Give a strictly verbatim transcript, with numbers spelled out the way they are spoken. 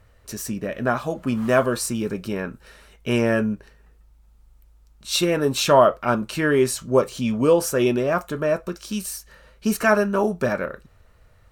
to see that. And I hope we never see it again. And Shannon Sharpe, I'm curious what he will say in the aftermath, but he's he's got to know better.